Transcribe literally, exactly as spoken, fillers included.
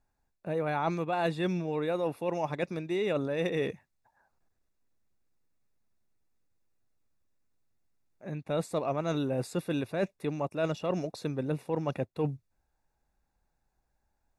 ايوه يا عم، بقى جيم ورياضه وفورمه وحاجات من دي ولا ايه؟ انت لسه بامانه الصيف اللي فات يوم ما طلعنا شرم، اقسم بالله الفورمه كانت توب.